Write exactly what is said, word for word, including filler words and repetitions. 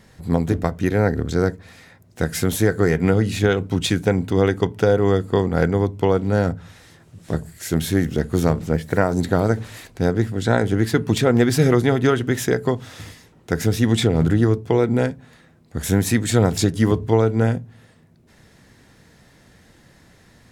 mám ty papíry, tak dobře, tak, tak jsem si jako jednoho šel půjčit ten, tu helikoptéru jako na jedno odpoledne a pak jsem si jako za, za čtrnáct dní říkal, tak to já bych možná, že bych se půjčil, mě by se hrozně hodilo, že bych si jako, tak jsem si ji půjčil na druhý odpoledne, pak jsem si ji půjčil na třetí odpoledne.